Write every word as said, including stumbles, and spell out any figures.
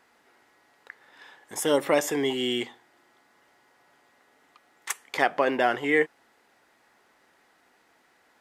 Instead of pressing the cap button down here,